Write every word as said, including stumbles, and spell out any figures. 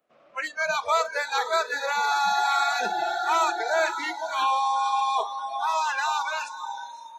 Primera parte en la Catedral. Atlético.